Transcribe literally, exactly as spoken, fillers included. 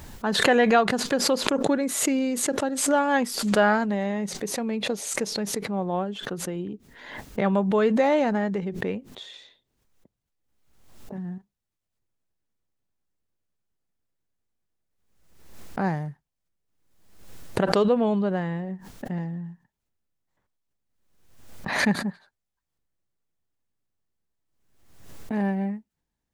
Acho que é legal que as pessoas procurem se, se atualizar, estudar, né? Especialmente as questões tecnológicas aí. É uma boa ideia, né? De repente. É. É. Para todo mundo, né? É. É.